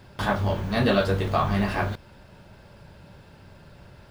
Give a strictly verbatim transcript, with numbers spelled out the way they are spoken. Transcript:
ครับผมงั้นเดี๋ยวเราจะติดต่อให้นะครับ